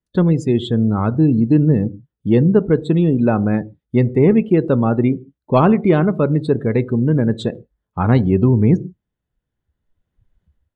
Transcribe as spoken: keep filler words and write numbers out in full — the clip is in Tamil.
கஸ்டமைசேஷன் அது இதுன்னு எந்த பிரச்சனையும் இல்லாம என் தேவைக்கு ஏத்த மாதிரி குவாலிட்டியான ஃபர்னிச்சர் கிடைக்கும்னு நினைச்சேன். ஆனா எதுவுமே